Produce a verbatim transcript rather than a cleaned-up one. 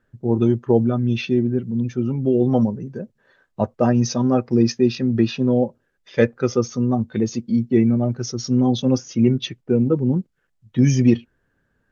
Orada bir problem yaşayabilir. Bunun çözümü bu olmamalıydı. Hatta insanlar PlayStation beşin o FAT kasasından, klasik ilk yayınlanan kasasından sonra slim çıktığında bunun düz bir